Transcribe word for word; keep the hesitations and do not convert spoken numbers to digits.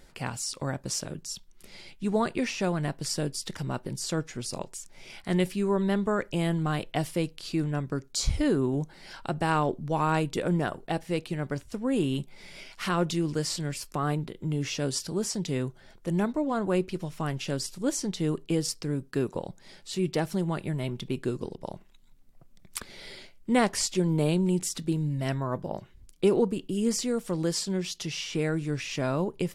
podcasts or episodes. You want your show and episodes to come up in search results. And if you remember in my F A Q number two about why, do, oh no, F A Q number three, how do listeners find new shows to listen to? The number one way people find shows to listen to is through Google. So you definitely want your name to be Googleable. Next, your name needs to be memorable. It will be easier for listeners to share your show if